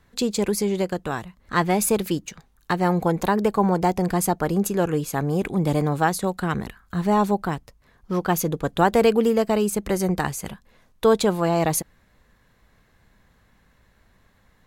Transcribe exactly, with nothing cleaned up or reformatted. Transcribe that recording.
ce-i ceruse judecătoarea. Avea serviciu. Avea un contract de comodat în casa părinților lui Samir, unde renovase o cameră. Avea avocat. Jucase după toate regulile care îi se prezentaseră. Tot ce voia era să...